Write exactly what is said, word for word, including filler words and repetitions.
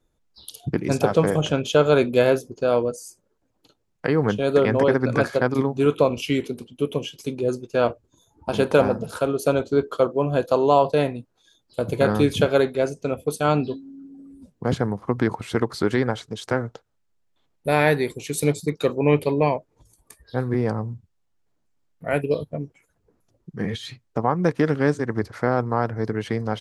انت بتنفع بالإسعافات. عشان تشغل الجهاز بتاعه بس، أيوة، ما عشان انت يقدر يعني ان انت هو كده يت... ما انت بتدخله. بتديله تنشيط، انت بتديله تنشيط للجهاز بتاعه، عشان انت لما انت تدخله ثاني اكسيد الكربون هيطلعه تاني، فانت كده بتبتدي اه تشغل الجهاز التنفسي عنده. ماشي، المفروض بيخش له أكسجين عشان يشتغل. لا عادي، يخش ثاني اكسيد الكربون ويطلعه. قال بيه يا عم. عادي بقى كمل. ماشي، طب عندك ايه الغاز اللي بيتفاعل مع الهيدروجين